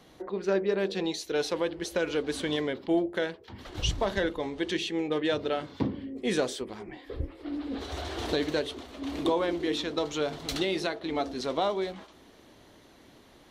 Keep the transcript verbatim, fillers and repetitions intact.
Zabierać ani stresować, wystarczy, że wysuniemy półkę, szpachelką wyczyścimy do wiadra i zasuwamy. Tutaj widać, gołębie się dobrze w niej zaklimatyzowały.